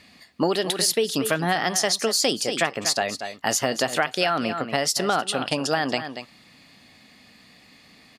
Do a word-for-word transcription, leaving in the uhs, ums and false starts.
Mordaunt was speaking from her ancestral seat at Dragonstone as her Dothraki army prepares to march on King's Landing.